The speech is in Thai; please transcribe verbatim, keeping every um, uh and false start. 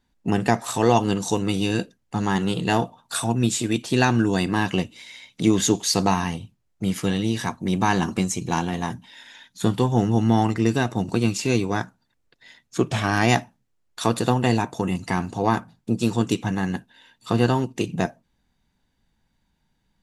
เหมือนกับเขาหลอกเงินคนมาเยอะประมาณนี้แล้วเขามีชีวิตที่ร่ำรวยมากเลยอยู่สุขสบายมีเฟอร์รารี่ขับมีบ้านหลังเป็นสิบล้านร้อยล้านส่วนตัวผมผมมองลึกๆอะผมก็ยังเชื่ออยู่ว่าสุดท้ายอะเขาจะต้องได้รับผลแห่งกรรมเพราะว่าจริงๆคนติดพนันอะเขาจะต้องติดแบบ